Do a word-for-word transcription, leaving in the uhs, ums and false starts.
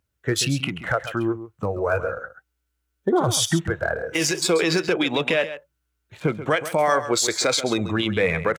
because he can cut through the weather. Think about how stupid that is. Is it so? Is it that we look at so Brett Favre was successful in Green Bay, and Brett